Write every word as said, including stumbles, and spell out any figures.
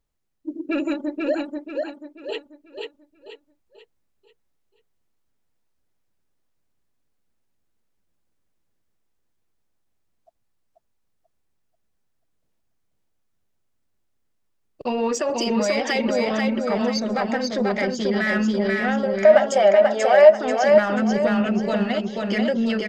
Ồ, xong chị Ồ, xong mới hay chị đùa mới hay đùa có một số có bạn một thân số chụp bạn tại thân chị chụp tại làm chị với làm uh, với các bạn trẻ các này bạn nhiều trẻ ấy, này xong nhiều chị ấy bảo xong là chị một bảo là lần một quần quần ấy, quần kiếm ấy được nhiều